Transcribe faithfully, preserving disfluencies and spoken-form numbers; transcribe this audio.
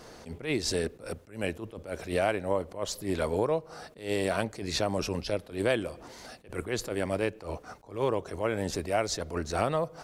Imprese, prima di tutto per creare nuovi posti di lavoro e anche diciamo su un certo livello, e per questo abbiamo detto coloro che vogliono insediarsi a Bolzano